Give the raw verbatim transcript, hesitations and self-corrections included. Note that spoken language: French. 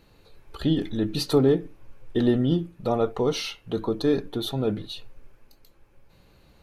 prit les pistolets et les mit dans la poche de côté de son habit.